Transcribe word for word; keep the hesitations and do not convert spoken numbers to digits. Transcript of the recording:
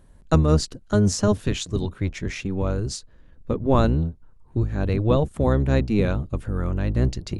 A most unselfish little creature she was, but one who had a well-formed idea of her own identity.